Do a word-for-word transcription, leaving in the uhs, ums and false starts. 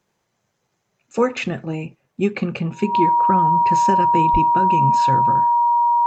Fortunately, you can configure Chrome to set up a debugging server.